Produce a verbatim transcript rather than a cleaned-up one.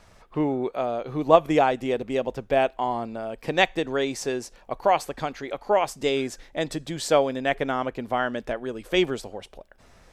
who uh, who love the idea to be able to bet on uh, connected races across the country, across days, and to do so in an economic environment that really favors the horse player.